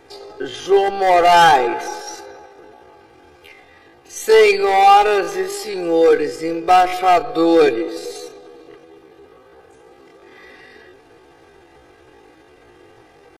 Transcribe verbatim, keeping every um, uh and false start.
Jô Moraes. Senhoras e senhores embaixadores,